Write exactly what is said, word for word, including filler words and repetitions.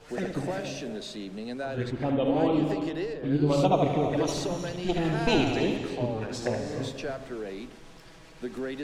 with a question this evening, and that is, why do you think it is that so many have called Romans chapter eight the greatest